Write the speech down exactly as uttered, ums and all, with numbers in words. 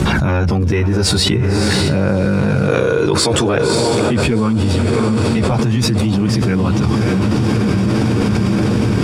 euh, donc des, des associés, euh, donc s'entourer. Et puis avoir une vision, et partager cette vision avec ses collaborateurs.